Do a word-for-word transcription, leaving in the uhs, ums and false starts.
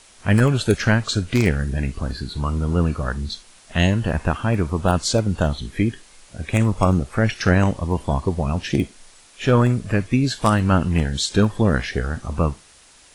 I noticed the tracks of deer in many places among the lily gardens, and at the height of about seven thousand feet, I came upon the fresh trail of a flock of wild sheep, showing that these fine mountaineers still flourish here above